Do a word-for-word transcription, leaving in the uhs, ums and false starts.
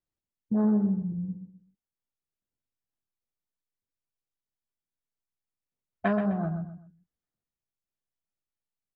อืมอา